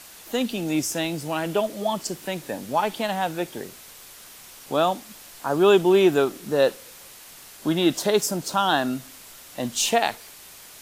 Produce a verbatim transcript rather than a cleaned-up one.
thinking these things when I don't want to think them? Why can't I have victory? Well, I really believe that, that we need to take some time and check